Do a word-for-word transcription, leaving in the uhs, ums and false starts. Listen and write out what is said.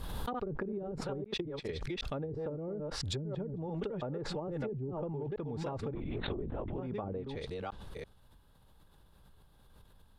આ પ્રક્રિયા સ્વૈચ્છિક છે અને સરળ, ઝંઝટ મુક્ત અને સ્વાસ્થ્ય જોખમ મુક્ત મુસાફરી સુવિધા પૂરી પાડે છે.